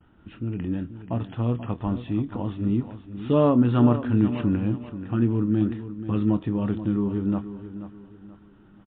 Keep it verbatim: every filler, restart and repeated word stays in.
Ուսումնելին արդար, թափանցիկ, ազնիվ, սա մեզ համար քննություն է, քանի որ մենք բազմաթիվ առիթներով եւ նախ